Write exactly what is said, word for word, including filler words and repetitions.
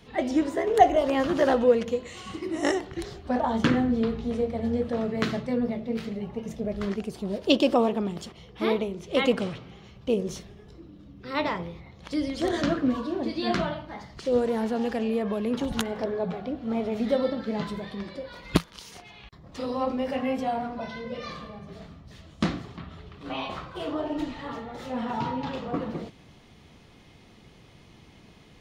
अजीब सा नहीं लग रहा है तो ज़रा बोल के पर आज हम ये चीज़ें करेंगे तो अभी करते हैं हम लोग टेल फिर देखते हैं किसकी बैटिंग मिलती है किसकी बैट। एक एक ओवर का मैच है हेड टेल्स एक एक ओवर टेल्स हेड आ रहे तो और यहाँ से हमने कर लिया बॉलिंग चूज। मैं करूँगा बैटिंग। मैं रेडी जब होता हूँ फिर आपसे बैटिंग मिलते तो अब मैं करने जा रहा हूँ बैटिंग। मैं एक बॉलिंग